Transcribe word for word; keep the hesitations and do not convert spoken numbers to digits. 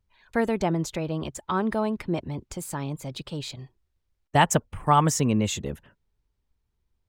further demonstrating its ongoing commitment to science education. That's a promising initiative.